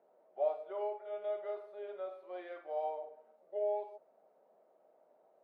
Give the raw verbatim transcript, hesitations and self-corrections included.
возлюбленного Сына Своего, Господа.